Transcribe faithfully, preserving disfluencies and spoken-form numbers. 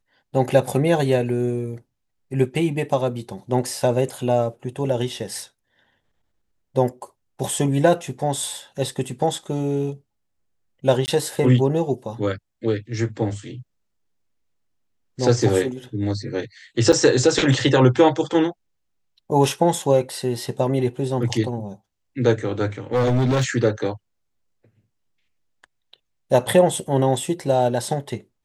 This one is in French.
Donc la première, il y a le, le P I B par habitant. Donc ça va être la, plutôt la richesse. Donc pour celui-là, tu penses, est-ce que tu penses que la richesse fait le Oui, bonheur ou pas? ouais, ouais, je pense, oui. Ça, Donc c'est pour vrai. celui-là. Pour moi, c'est vrai. Et ça, c'est, ça, c'est le critère le plus important, non? Oh, je pense ouais, que c'est c'est parmi les plus Ok, importants. Ouais. d'accord, d'accord. Ouais, ouais, là, je suis d'accord. Et après, on, s- on a ensuite la, la santé.